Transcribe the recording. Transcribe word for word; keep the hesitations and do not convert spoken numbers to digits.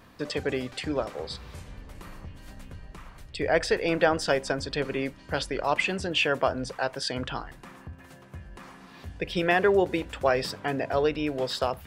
sensitivity two levels. To exit aim down sight sensitivity, press the options and share buttons at the same time. The Keymander will beep twice and the L E D will stop